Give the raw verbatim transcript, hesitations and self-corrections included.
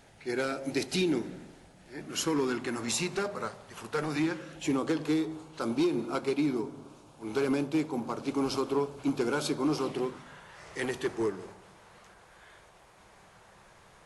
que era un destino, eh, no solo del que nos visita para disfrutar unos días, sino aquel que también ha querido voluntariamente compartir con nosotros, integrarse con nosotros en este pueblo.